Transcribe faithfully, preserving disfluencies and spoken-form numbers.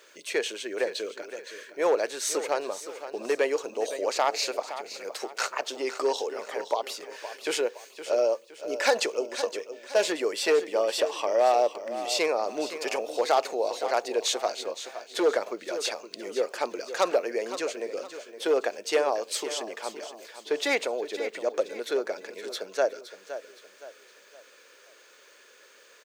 也确实是有点这个感觉，因为我来自四川嘛，我们那边有很多活杀吃法，就是那个兔咔直接割喉，然后开始扒皮，就是呃，你看久了无所谓，但是有一些比较小孩啊、女性啊，目睹这种活杀兔啊、活杀鸡的吃法的时候，罪恶感会比较强，你有点看不了，看不了的原因就是那个罪恶感的煎熬促使你看不了，所以这种我觉得比较本能的罪恶感肯定是存在的。